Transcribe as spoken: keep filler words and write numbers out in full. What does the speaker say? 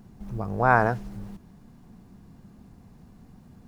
หวังว่านะ